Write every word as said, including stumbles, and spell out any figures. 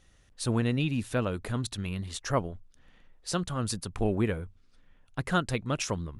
So when a needy fellow comes to me in his trouble, sometimes it's a poor widow, I can't take much from them.